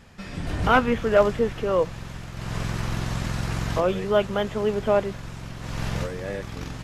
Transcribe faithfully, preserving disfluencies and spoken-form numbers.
Obviously, that was his kill. Are you like mentally retarded? Sorry, I actually